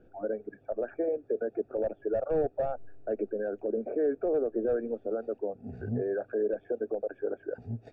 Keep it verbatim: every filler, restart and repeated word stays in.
podrá ingresar la gente, no hay que probarse la ropa, hay que tener alcohol en gel, todo lo que ya venimos hablando con uh-huh. eh, la Federación de Comercio de la ciudad. Uh-huh.